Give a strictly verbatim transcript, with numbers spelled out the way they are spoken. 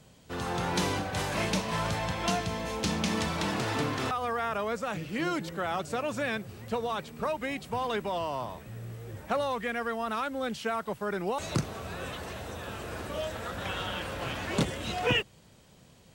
Colorado, as a huge crowd settles in to watch Pro Beach volleyball. Hello again, everyone. I'm Lynn Shackelford, and welcome.